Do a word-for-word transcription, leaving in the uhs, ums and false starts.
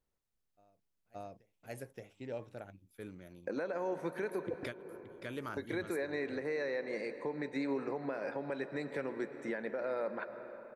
آه عايزك تحكي لي اكتر عن الفيلم يعني. لا لا، هو فكرته ك- اتك- اتكلم عن ايه فكرته مثلا يعني اللي كده؟ هي يعني كوميدي، واللي هم هم الاثنين كانوا بت يعني بقى